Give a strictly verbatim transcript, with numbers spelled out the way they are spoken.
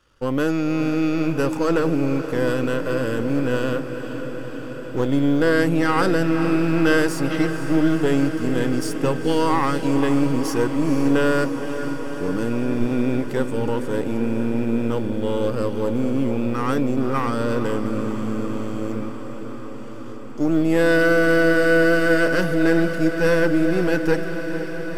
ومن دخله كان آمنا ولله على الناس حج البيت من استطاع إليه سبيلا ومن كفر فإن الله غني عن العالمين قل يا أهل الكتاب لم تكفرون